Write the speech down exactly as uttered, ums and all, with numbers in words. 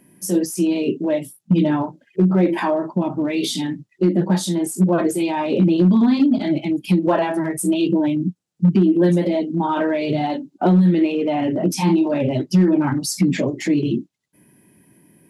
associate with, you know, great power cooperation. The question is, what is A I enabling, and, and can whatever it's enabling be limited, moderated, eliminated, attenuated through an arms control treaty?